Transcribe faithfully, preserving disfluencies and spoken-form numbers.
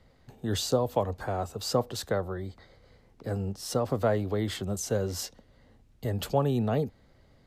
yourself on a path of self-discovery and self-evaluation that says, in twenty nineteen,